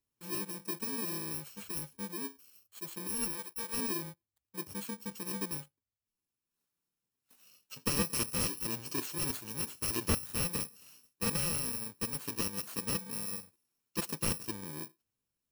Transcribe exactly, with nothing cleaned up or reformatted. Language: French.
Alors, d'un côté, euh, ça c'est un projet, ça semblerait avoir trouvé le, le principe culturel de base. Par exemple, à l'éducation et l'enseignement, tu parlais d'Arfan. Pendant ces dernières semaines, qu'est-ce que tu as appris de nouveau?